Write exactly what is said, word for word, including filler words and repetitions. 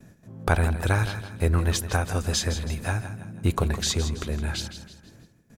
para entrar en un estado de serenidad y conexión plenas.